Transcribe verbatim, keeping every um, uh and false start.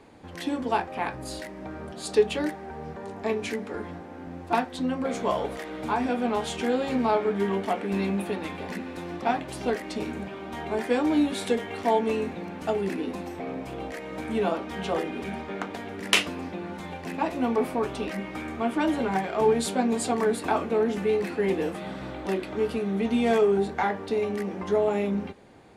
Two black cats, Stitcher and Trooper. Fact number twelve. I have an Australian Labradoodle puppy named Finnegan. Fact thirteen. My family used to call me Ellie. You know, Jelly Bean. Fact number fourteen. My friends and I always spend the summers outdoors being creative, like making videos, acting, drawing.